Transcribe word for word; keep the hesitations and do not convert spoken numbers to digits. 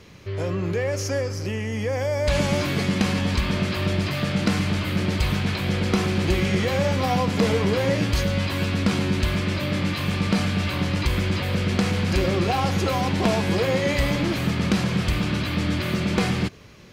And this is the end, the end of the race, the last drop of rain.